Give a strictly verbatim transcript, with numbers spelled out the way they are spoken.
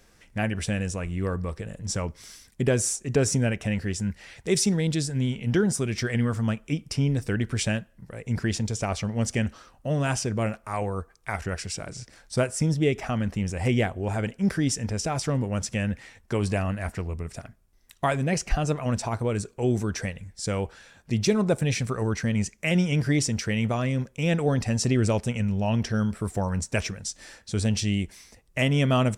ninety percent is like you are booking it. And so it does it does seem that it can increase. And they've seen ranges in the endurance literature anywhere from like eighteen to thirty percent increase in testosterone. Once again, only lasted about an hour after exercise. So that seems to be a common theme, is that, hey, yeah, we'll have an increase in testosterone, but once again, goes down after a little bit of time. All right, the next concept I want to talk about is overtraining. So the general definition for overtraining is any increase in training volume and or intensity resulting in long-term performance detriments. So essentially, any amount of